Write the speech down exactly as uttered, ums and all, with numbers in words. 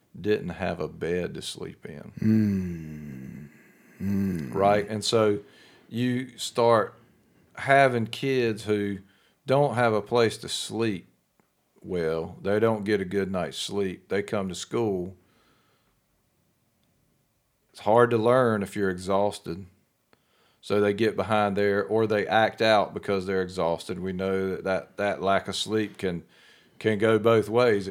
didn't have a bed to sleep in. Mm. Mm. Right? And so you start having kids who don't have a place to sleep well. They don't get a good night's sleep. They come to school. It's hard to learn if you're exhausted. So they get behind there, or they act out because they're exhausted. We know that that, that lack of sleep can can go both ways.